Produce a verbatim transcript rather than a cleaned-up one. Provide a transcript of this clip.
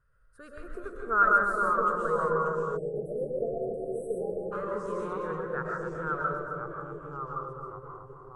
So he picked up the prize of sausage flavor and began to go back to the palace.